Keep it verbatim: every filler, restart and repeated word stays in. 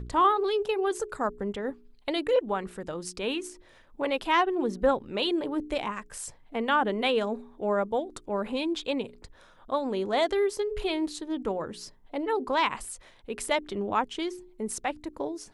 Tom Lincoln was a carpenter, and a good one for those days, when a cabin was built mainly with the axe, and not a nail or a bolt or hinge in it, only leathers and pins to the doors, and no glass, except in watches and spectacles